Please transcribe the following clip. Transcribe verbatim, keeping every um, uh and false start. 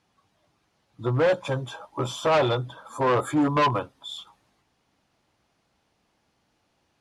The merchant was silent for a few moments.